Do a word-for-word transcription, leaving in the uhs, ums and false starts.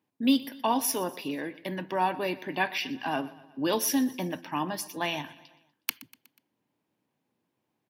Meek also appeared in the Broadway production of Wilson in the Promised Land.